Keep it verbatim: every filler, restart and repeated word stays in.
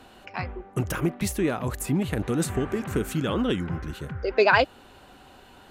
Und damit bist du ja auch ziemlich ein tolles Vorbild für viele andere Jugendliche. Die Begeisterung